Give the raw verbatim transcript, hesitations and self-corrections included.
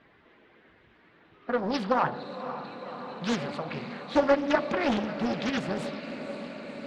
Who is God? Jesus, okay. So when we are praying to Jesus,